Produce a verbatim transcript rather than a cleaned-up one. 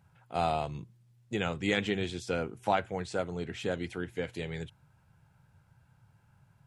Um, you know, the engine is just a five point seven liter Chevy three fifty. I mean,